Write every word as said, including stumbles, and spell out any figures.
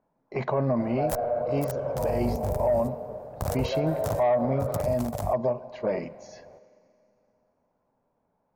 Economy is based on fishing, farming and other trades.